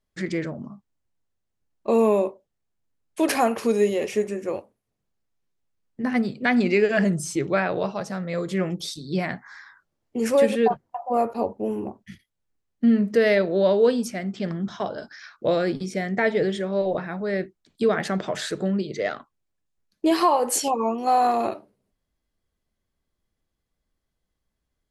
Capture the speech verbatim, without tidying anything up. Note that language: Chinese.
是这种吗？哦，不穿裤子也是这种。那你那你这个很奇怪，我好像没有这种体验。你说就是户外跑步吗？嗯，对，我我以前挺能跑的，我以前大学的时候我还会一晚上跑十公里这样。你好强啊！